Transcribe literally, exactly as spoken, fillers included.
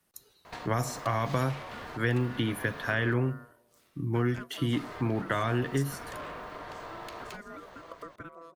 Was aber, wenn die Verteilung multimodal ist?